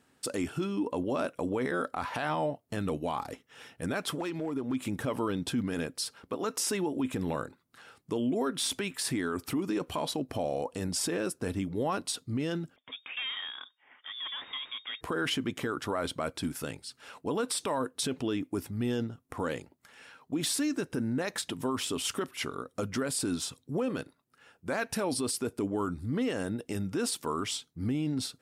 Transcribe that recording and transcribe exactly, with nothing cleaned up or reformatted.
a who, a what, a where, a how, and a why. And that's way more than we can cover in two minutes, but let's see what we can learn. The Lord speaks here through the Apostle Paul and says that he wants men. Prayer should be characterized by two things. Well, let's start simply with men praying. We see that the next verse of Scripture addresses women. That tells us that the word men in this verse means